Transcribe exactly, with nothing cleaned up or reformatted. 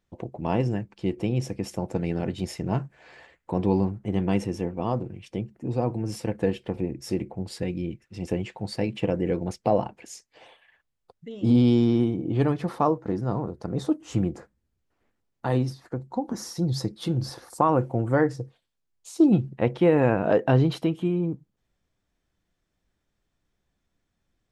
um pouco mais, né? Porque tem essa questão também na hora de ensinar. Quando o aluno ele é mais reservado, a gente tem que usar algumas estratégias para ver se ele consegue, se a gente consegue tirar dele algumas palavras. Sim. E geralmente eu falo para eles, não, eu também sou tímido. Aí eles ficam, como assim você é tímido? Você fala, conversa? Sim, é que a, a a gente tem que